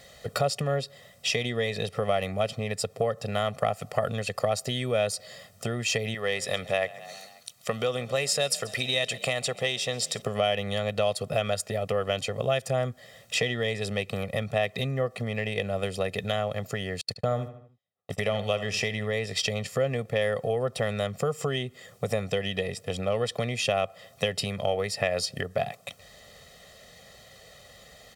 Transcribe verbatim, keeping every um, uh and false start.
For customers, Shady Rays is providing much-needed support to nonprofit partners across the U S through Shady Rays Impact. From building play sets for pediatric cancer patients to providing young adults with M S the outdoor adventure of a lifetime, Shady Rays is making an impact in your community and others like it now and for years to come. If you don't love your Shady Rays, exchange for a new pair or return them for free within thirty days. There's no risk when you shop. Their team always has your back.